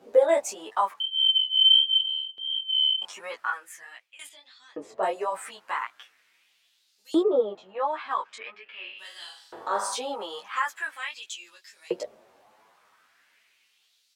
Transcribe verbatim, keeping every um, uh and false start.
ability of accurate answer is enhanced by your feedback. We need your help to indicate whether Ask Jamie has provided you a correct